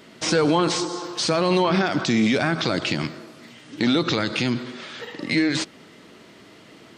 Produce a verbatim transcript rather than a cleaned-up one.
I said once, so I don't know what happened to you. You act like him. You look like him. You